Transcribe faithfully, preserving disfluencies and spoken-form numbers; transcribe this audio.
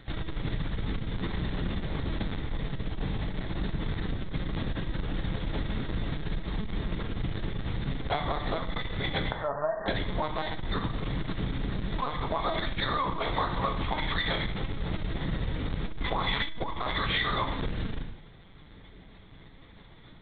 one nine zero. one nine zero, landmark eleven twenty-three heading. twenty-eight one nine zero.